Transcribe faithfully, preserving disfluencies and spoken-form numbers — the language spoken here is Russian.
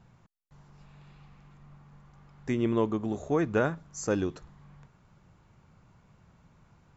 ты немного глухой да салют